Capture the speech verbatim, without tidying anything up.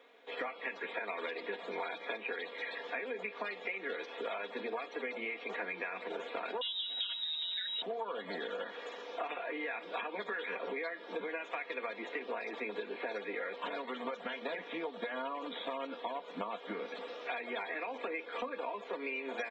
dropped ten percent already just in the last century. Uh, it would be quite dangerous. Uh, there'd be lots of radiation coming down from the sun. War here. Uh, yeah. However, we aren't. We're not talking about destabilizing the, the center of the Earth. I know, but magnetic field down, sun up, not good. Uh, yeah, and also it could also mean that.